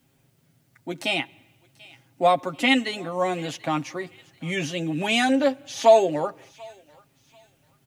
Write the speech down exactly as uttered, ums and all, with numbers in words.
We can't. While pretending to run this country using wind, solar,